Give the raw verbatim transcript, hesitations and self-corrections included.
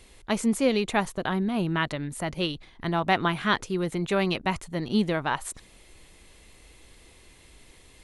"I sincerely trust that I may, madam," said he, and I'll bet my hat he was enjoying it better than either of us.